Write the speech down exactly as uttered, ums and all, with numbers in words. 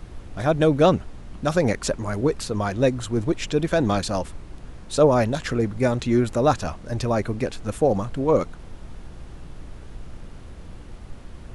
I had no gun, nothing except my wits and my legs with which to defend myself, so I naturally began to use the latter until I could get the former to work.